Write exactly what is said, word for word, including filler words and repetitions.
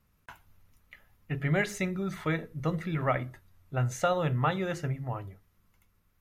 El primer single fue "Don't Feel Right", lanzado en mayo de ese mismo año.